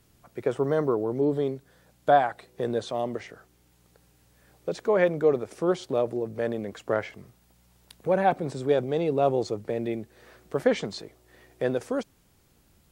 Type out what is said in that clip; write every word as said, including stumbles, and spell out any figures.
Because remember, we're moving back in this embouchure. Let's go ahead and go to the first level of bending expression. What happens is we have many levels of bending proficiency. And the first